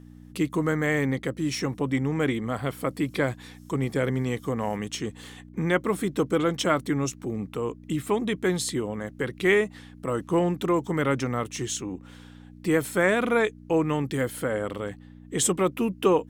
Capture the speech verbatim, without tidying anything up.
Chi come me ne capisce un po' di numeri ma fatica con i termini economici. Ne approfitto per lanciarti uno spunto. I fondi pensione, perché, pro e contro, come ragionarci su. T F R o non T F R? E soprattutto